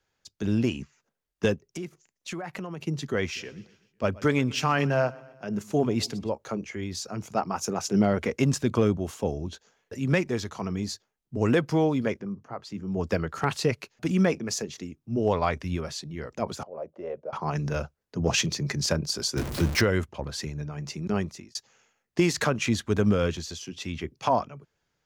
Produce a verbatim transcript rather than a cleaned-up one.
belief that if through economic integration, by bringing China and the former Eastern Bloc countries, and for that matter, Latin America, into the global fold, that you make those economies more liberal, you make them perhaps even more democratic, but you make them essentially more like the U S and Europe. That was the whole idea behind the, the Washington Consensus that, that drove policy in the nineteen nineties. These countries would emerge as a strategic partner.